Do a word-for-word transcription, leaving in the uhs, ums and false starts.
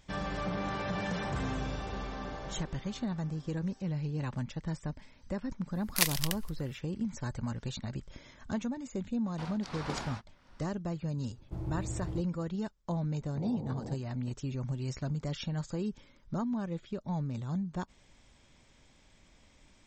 شب بخیر شنونده گرامی، الهه روانشاد هستم. دعوت میکنم خبرها و گزارش‌های این ساعت ما رو بشنوید. انجمن صنفی معلمان کردستان در بیانیه بر سهل‌انگاری عامدانه نهادهای امنیتی جمهوری اسلامی در شناسایی و معرفی عاملان و